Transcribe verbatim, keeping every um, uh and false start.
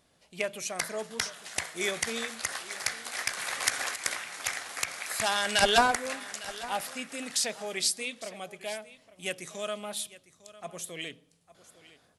για τους ανθρώπους οι οποίοι θα αναλάβουν αυτή την ξεχωριστή πραγματικά για τη χώρα μας αποστολή.